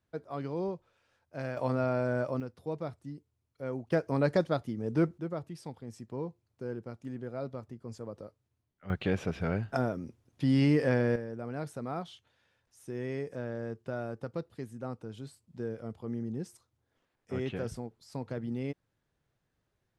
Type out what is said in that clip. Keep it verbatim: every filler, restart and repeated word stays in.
En gros, euh, on a, on a trois partis, euh, ou quatre, on a quatre partis, mais deux, deux partis qui sont principaux. T'as le Parti libéral, le Parti conservateur. Ok, ça c'est vrai. Euh, puis euh, la manière que ça marche, c'est euh, t'as, t'as pas de président, t'as juste de, un premier ministre et Ok. t'as son, son cabinet